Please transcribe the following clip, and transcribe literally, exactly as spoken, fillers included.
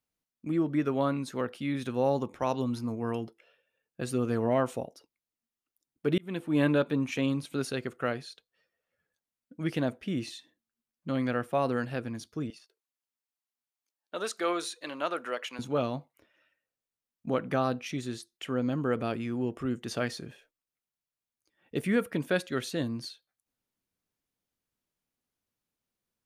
We will be the ones who are accused of all the problems in the world as though they were our fault. But even if we end up in chains for the sake of Christ, we can have peace, knowing that our Father in heaven is pleased. Now this goes in another direction as well. What God chooses to remember about you will prove decisive. If you have confessed your sins,